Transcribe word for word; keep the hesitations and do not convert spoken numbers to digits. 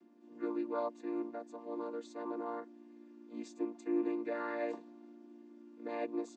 really well tuned. That's a whole other seminar. Easton Tuning Guide, Magnus